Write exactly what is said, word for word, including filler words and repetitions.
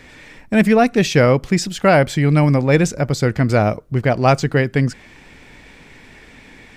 And if you like this show, please subscribe so you'll know when the latest episode comes out. We've got lots of great things.